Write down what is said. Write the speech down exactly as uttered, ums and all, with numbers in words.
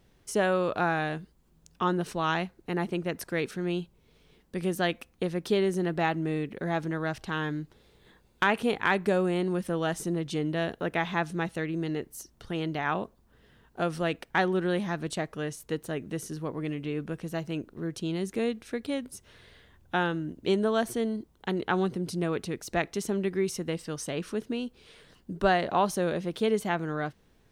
so uh, on the fly, and I think that's great for me because, like, if a kid is in a bad mood or having a rough time, I can I go in with a lesson agenda. Like, I have my thirty minutes planned out of, like, I literally have a checklist that's like, this is what we're going to do, because I think routine is good for kids. Um, in the lesson, I, I want them to know what to expect to some degree so they feel safe with me. But also, if a kid is having a rough,